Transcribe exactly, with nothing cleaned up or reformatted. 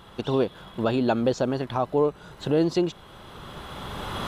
हुए। वहीं लंबे समय से ठाकुर सुरेंद्र सिंह